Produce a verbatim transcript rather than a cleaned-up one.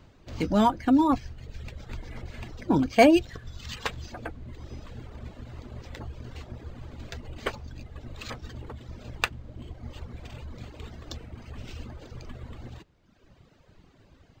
It won't come off. Come on, Kate.